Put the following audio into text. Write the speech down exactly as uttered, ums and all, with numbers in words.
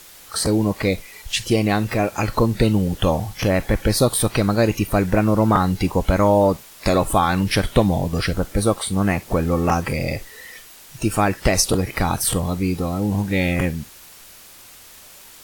è uno che ci tiene anche al, al contenuto, cioè Peppe Sox che magari ti fa il brano romantico, però te lo fa in un certo modo, cioè Peppe Sox non è quello là che ti fa il testo del cazzo, capito? È uno che